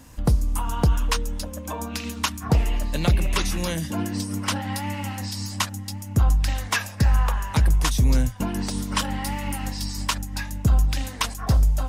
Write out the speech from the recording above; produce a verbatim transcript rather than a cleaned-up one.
And I can put you in. I can put you in.